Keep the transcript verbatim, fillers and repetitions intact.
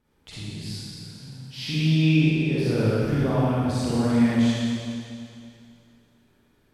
Jeez. She is a pre-law historian.